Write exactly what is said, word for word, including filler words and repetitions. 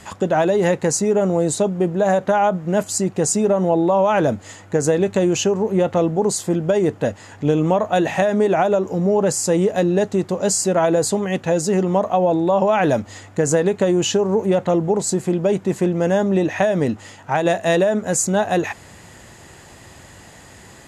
يحقد عليها كثيرا ويسبب لها تعب نفسي كثيرا والله أعلم. كذلك يشير رؤية البرص في البيت للمرأة الحامل على الأمور السيئة التي تؤثر على سمعة هذه المرأة والله أعلم. كذلك يشير رؤية البرص في البيت في المنام للحامل على آلام أثناء الحمل